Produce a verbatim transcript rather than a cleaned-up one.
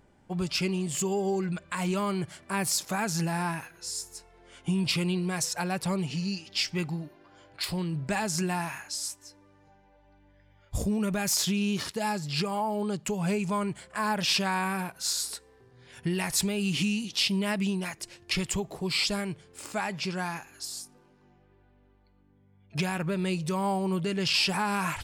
و به چنین ظلم عیان از فضل است. این چنین مسئلتان هیچ بگو چون بذل است. خون بس ریخته از جان تو حیوان عرش است. لطمه ای هیچ نبیند که تو کشتن فجر است. گر به میدان و دل شهر